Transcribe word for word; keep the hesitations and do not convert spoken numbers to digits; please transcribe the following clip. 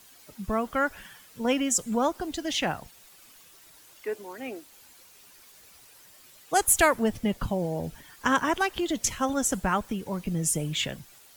broker. Ladies, welcome to the show. Good morning. Let's start with Nicole. Uh, I'd like you to tell us about the organization.